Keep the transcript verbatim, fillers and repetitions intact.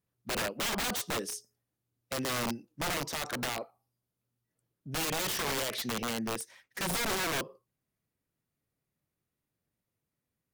But uh, well, watch this, and then we're going to talk about the initial reaction to hearing this, because then we'll